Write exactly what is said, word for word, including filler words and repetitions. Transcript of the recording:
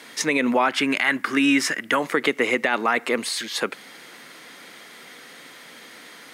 listening and watching, and please don't forget to hit that like and subscribe.